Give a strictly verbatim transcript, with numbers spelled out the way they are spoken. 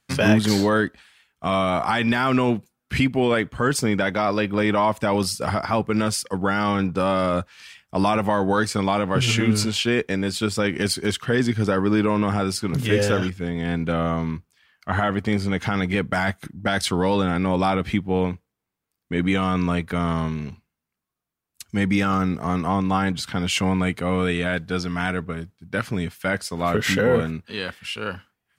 losing work. Uh, I now know people like personally that got like laid off that was h- helping us around uh, a lot of our works and a lot of our mm-hmm. shoots and shit. And it's just like, it's it's crazy because I really don't know how this is going to fix yeah. everything and um, or how everything's going to kind of get back back to rolling. I know a lot of people maybe on like, um, maybe on, on online just kind of showing like, oh, yeah, it doesn't matter. But it definitely affects a lot for of people. Sure. And yeah, for sure.